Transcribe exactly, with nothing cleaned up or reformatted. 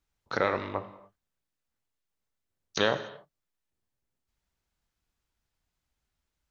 Kırarım ben. Ya.